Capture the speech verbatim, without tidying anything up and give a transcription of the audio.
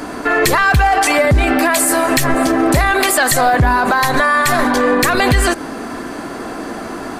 Yeah, baby, any castle. Them is a soda banana.